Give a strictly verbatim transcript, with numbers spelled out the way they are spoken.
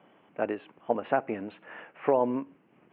that is Homo sapiens, from